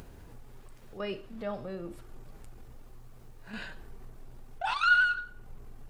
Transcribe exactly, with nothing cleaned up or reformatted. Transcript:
Wait, don't move.